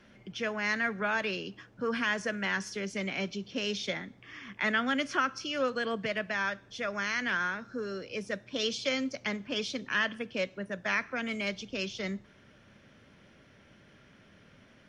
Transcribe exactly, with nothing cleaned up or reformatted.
Joanna Ruddy, who has a master's in education. And I want to talk to you a little bit about Joanna, who is a patient and patient advocate with a background in education.